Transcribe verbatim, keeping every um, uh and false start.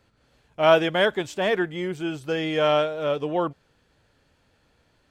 Uh, the American Standard uses the, uh, uh, the word